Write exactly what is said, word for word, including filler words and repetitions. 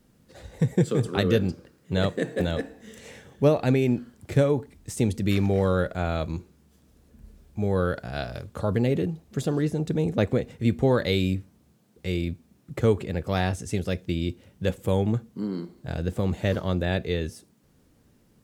So it's ruined. I didn't. No, no. Well, I mean, Coke seems to be more um, more uh, carbonated for some reason to me. Like when, if you pour a a Coke in a glass, it seems like the the foam, mm. uh, the foam head on that is